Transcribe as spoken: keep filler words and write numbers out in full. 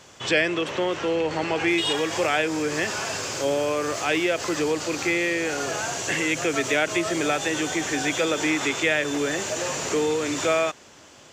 जय हिंद दोस्तों, तो हम अभी जबलपुर आए हुए हैं और आइए आपको जबलपुर के एक विद्यार्थी से मिलाते हैं जो कि फ़िज़िकल अभी देखे आए हुए हैं। तो इनका